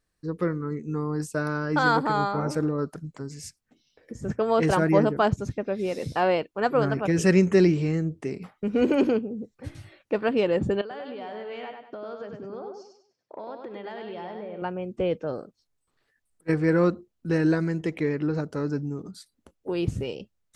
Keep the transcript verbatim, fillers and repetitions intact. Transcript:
eso, pero no, no está diciendo que no pueda Ajá. hacer lo otro. Entonces, Esto es como eso haría tramposo yo. para estos que prefieres. A ver, una No pregunta hay para que ti. ser inteligente. ¿Qué prefieres? ¿Tener la habilidad de ver a todos desnudos o tener la habilidad de leer la mente de todos? Prefiero leer la mente que verlos a todos desnudos. Uy, sí.